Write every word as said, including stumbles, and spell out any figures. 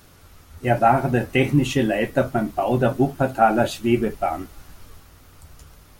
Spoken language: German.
Er war der technische Leiter beim Bau der Wuppertaler Schwebebahn.